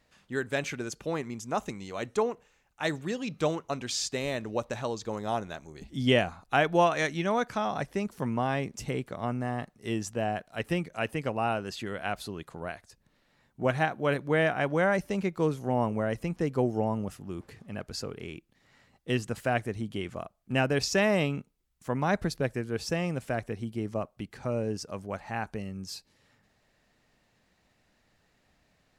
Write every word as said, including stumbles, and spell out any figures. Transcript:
your adventure to this point means nothing to you. I don't, I really don't understand what the hell is going on in that movie. Yeah. I, well, you know what, Kyle, I think from my take on that is that I think, I think a lot of this, you're absolutely correct. What ha- what where I where I think it goes wrong, where I think they go wrong with Luke in episode eight, is the fact that he gave up. Now they're saying, from my perspective, they're saying the fact that he gave up because of what happens.